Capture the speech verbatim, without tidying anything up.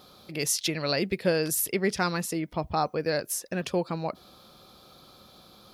I guess, generally, because every time I see you pop up, whether it's in a talk I'm watching